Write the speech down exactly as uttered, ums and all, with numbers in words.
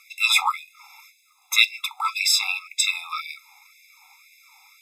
Israel didn't really seem to